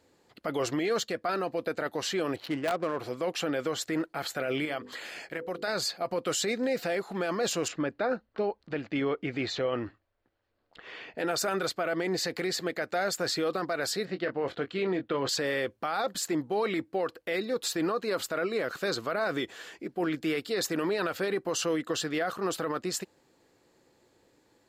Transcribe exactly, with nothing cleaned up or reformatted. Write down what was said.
Παγκοσμίως και πάνω από τετρακόσιες χιλιάδες Ορθοδόξων εδώ στην Αυστραλία. Ρεπορτάζ από το Σίδνεϊ θα έχουμε αμέσως μετά το δελτίο ειδήσεων. Ένας άντρας παραμένει σε κρίσιμη κατάσταση όταν παρασύρθηκε από αυτοκίνητο σε pub στην πόλη Port Elliot στη Νότια Αυστραλία χθες βράδυ. Η πολιτιακή αστυνομία αναφέρει πως ο εικοσιδυάχρονος τραυματίστηκε